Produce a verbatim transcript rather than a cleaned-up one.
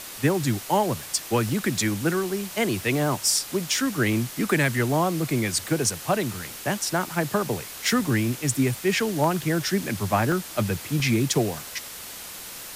They'll do all of it, while you could do literally anything else. With TruGreen, you can have your lawn looking as good as a putting green. That's not hyperbole. TruGreen is the official lawn care treatment provider of the P G A Tour.